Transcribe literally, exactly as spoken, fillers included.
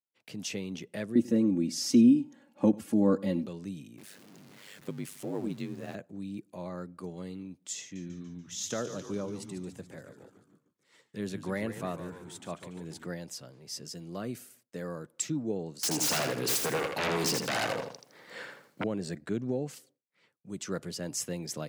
can change everything we see, hope for, and believe. But before we do that, we are going to start like we always do with the parable. There's a grandfather who's talking with his grandson. He says, in life, there are two wolves inside of us that are always at battle. One is a good wolf, which represents things like